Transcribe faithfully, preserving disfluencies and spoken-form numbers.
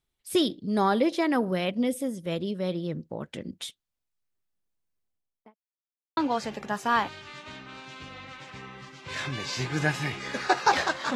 See, knowledge and awareness is very, very important. 単語教えてください。勘弁してください。